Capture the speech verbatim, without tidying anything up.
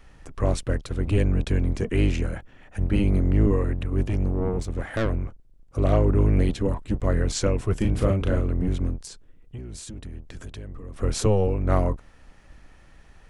The prospect of again returning to Asia and being immured within the walls of a harem, allowed only to occupy herself with infantile amusements, ill-suited to the temper of her soul now